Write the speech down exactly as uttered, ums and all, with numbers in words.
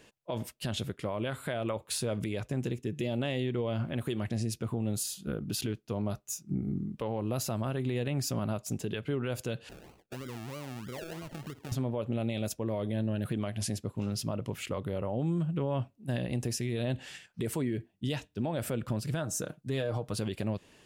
av kanske förklarliga skäl också. Jag vet inte riktigt. Det ena är ju då Energimarknadsinspektionens beslut om att behålla samma reglering som man haft sedan tidigare perioder efter som har varit mellan elnätsbolagen och Energimarknadsinspektionen som hade på förslag att göra om då eh, intäktsregleringen. Det får ju jättemånga följdkonsekvenser. Det hoppas jag vi kan åt.